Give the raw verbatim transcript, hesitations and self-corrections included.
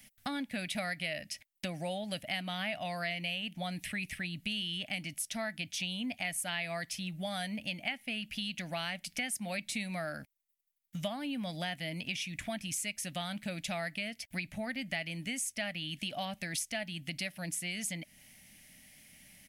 OncoTarget. The role of miRNA one thirty-three B and its target gene S I R T one in F A P-derived desmoid tumor. Volume eleven, Issue twenty-six of OncoTarget reported that in this study, the authors studied the differences in